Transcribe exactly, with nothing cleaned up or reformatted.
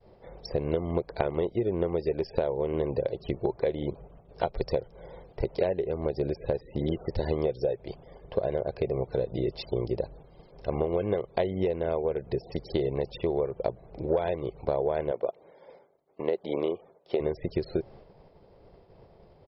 sannan mukamai irin na majalisa wannan da ake kokari a fitar ta kyale 'yan majalisa su yi ta hanyar zaɓe, to anan aka yi demokradiyya cikin gida. amma wannan ayyanawar da suke na cewar wane ba wane ba naɗi ne kenan suke so